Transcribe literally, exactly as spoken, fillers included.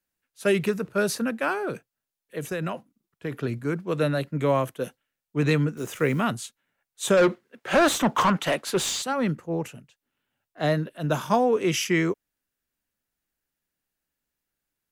So you give the person a go. If they're not particularly good, well, then they can go after within the three months. So personal contacts are so important. And, and the whole issue